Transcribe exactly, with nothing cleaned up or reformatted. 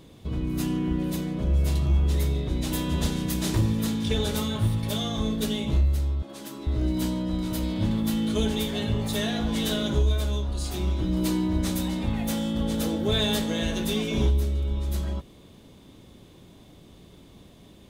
Killing off company. Couldn't even tell you who I hope to see or where I'd rather be.